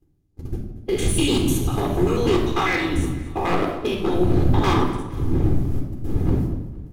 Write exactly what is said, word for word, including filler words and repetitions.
The seats of ruling parties are people want.